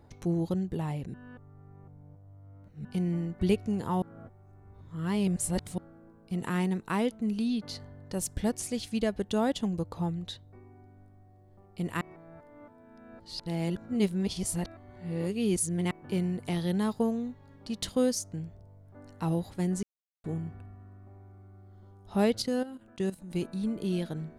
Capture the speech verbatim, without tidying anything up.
Spuren bleiben. In Blicken auf in einem alten Lied, das plötzlich wieder Bedeutung bekommt. In in Erinnerungen, die trösten, auch wenn sie tun. Heute dürfen wir ihn ehren.